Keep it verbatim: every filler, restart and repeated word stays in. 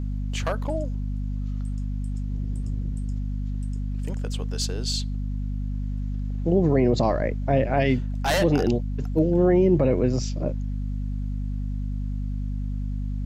charcoal? I think that's what this is. Wolverine was alright. I, I, I wasn't I, in love with Wolverine, but it was... Uh,